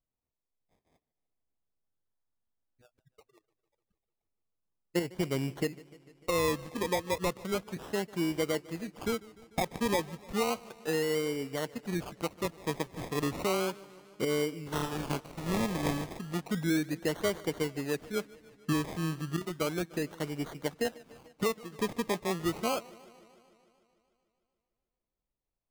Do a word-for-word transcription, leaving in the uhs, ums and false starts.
Ok, bah nickel. Euh, du coup, la, la, la première question que j'avais à te poser, c'est, après la victoire, euh, il y a un peu que les supporters qui sont sortis sur le champ, euh, ils ont, ils ont crié, mais il y a aussi beaucoup de, de cassages, cassages des voitures, il y a aussi une vidéo d'un mec qui a écrasé des supporters. Toi, qu'est-ce que t'en penses de ça?